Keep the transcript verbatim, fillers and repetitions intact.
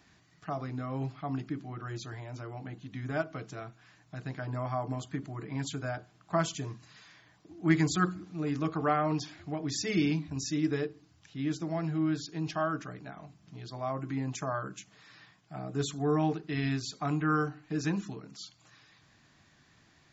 probably know how many people would raise their hands. I won't make you do that, but uh, I think I know how most people would answer that question. We can certainly look around what we see and see that he is the one who is in charge right now. He is allowed to be in charge. Uh, this world is under his influence.